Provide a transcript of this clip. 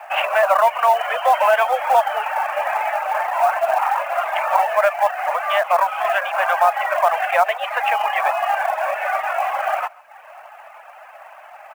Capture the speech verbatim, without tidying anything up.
Musíme rovnou mimo ledovou plochu. Tím průchodem pod hodně rozluzenými domácími fanoušky a není se čemu divit.